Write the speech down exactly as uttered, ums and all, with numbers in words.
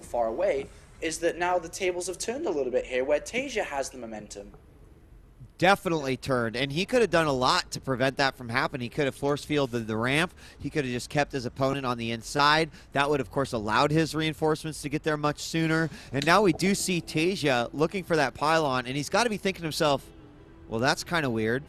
far away, is that now the tables have turned a little bit here, where TaSha has the momentum. Definitely turned, and he could have done a lot to prevent that from happening. He could have force fielded the ramp. He could have just kept his opponent on the inside. That would, of course, allowed his reinforcements to get there much sooner. And now we do see TaSha looking for that pylon, and he's got to be thinking to himself, well, that's kind of weird.